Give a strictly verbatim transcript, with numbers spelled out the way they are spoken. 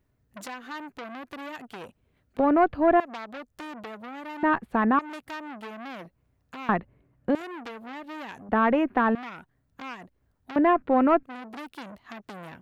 ᱡᱟᱦᱟᱱ ᱯᱚᱱᱚᱛ ᱨᱮᱭᱟᱜ ᱜᱮ ᱯᱚᱱᱚᱛ ᱦᱚᱨᱟ ᱵᱟᱵᱚᱫ ᱛᱮ ᱵᱮᱣᱦᱟᱨᱟᱱᱟᱜ ᱥᱟᱱᱟᱢ ᱞᱮᱠᱟᱱ ᱜᱮᱢᱮᱨ ᱟᱨ ᱟᱹᱱ ᱵᱮᱣᱦᱟᱨ ᱨᱮᱭᱟᱜ ᱫᱟᱲᱮ ᱛᱟᱞᱢᱟ ᱟᱨ ᱚᱱᱟ ᱯᱚᱱᱚᱛ ᱢᱩᱫᱽᱨᱮ ᱠᱤᱱ ᱦᱟᱹᱴᱤᱧᱟ ᱾